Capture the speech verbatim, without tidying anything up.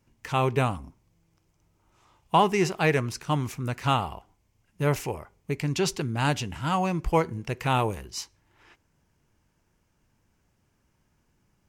cow dung. All these items come from the cow. Therefore, we can just imagine how important the cow is.